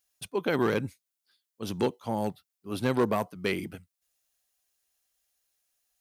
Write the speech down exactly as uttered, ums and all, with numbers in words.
This book I read was a book called It Was Never About the Babe.